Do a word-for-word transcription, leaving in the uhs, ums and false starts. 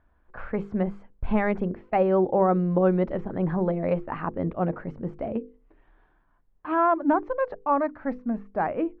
Christmas parenting fail or a moment of something hilarious that happened on a Christmas day? Um, not so much on a Christmas day,